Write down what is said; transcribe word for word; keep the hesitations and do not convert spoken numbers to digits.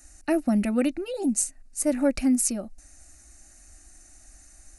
"I wonder what it means," said Hortensio.